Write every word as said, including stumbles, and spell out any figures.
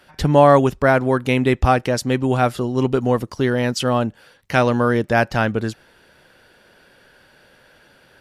tomorrow with Brad Ward Game Day Podcast. Maybe we'll have a little bit more of a clear answer on Kyler Murray at that time, but his